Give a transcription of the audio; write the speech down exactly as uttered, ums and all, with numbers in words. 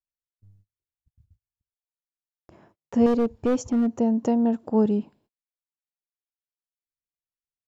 терри песня на тнт меркурий